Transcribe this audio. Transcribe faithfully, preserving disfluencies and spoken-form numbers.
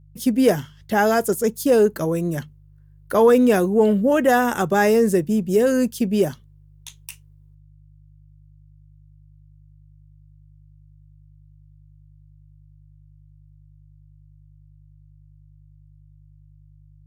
kibiya ta ratsa tsakiyar ƙawanya. Ƙawanya ruwan hoda a bayan zabibiyar kibiya.